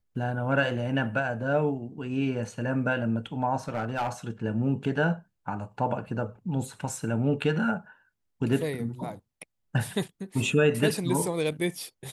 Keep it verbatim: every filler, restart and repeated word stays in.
لا انا ورق العنب بقى ده و- وايه يا سلام بقى لما تقوم عصر عليه عصرة ليمون كده على الطبق كده بنص فص ليمون كده ودبس كفايه رمان. بالله عليك. وشوية كفايه دبس عشان لسه ما اتغديتش.